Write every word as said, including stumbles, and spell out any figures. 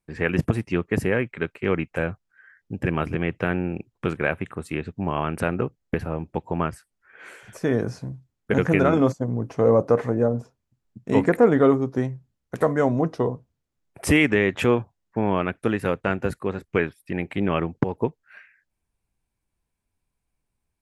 sea el dispositivo que sea, y creo que ahorita, entre más le metan, pues gráficos y eso como va avanzando, pesaba un poco más. Sí, sí. En Pero que, general n- no sé mucho de Battle Royales. ¿Y qué ok, tal el Call of Duty? Ha cambiado mucho. sí, de hecho, como han actualizado tantas cosas, pues tienen que innovar un poco.